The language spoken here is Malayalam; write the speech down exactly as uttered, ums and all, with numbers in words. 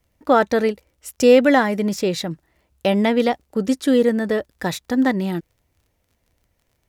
ക്വാർട്ടറിൽ സ്റ്റേബിൾ ആയതിന് ശേഷം എണ്ണവില കുതിച്ചുയരുന്നത് കഷ്ടം തന്നെയാണ്.